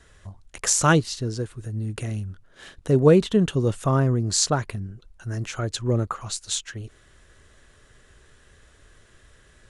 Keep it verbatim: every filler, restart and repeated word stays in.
excited as if with a new game. They waited until the firing slackened and then tried to run across the street.